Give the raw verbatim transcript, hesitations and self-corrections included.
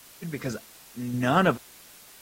because none of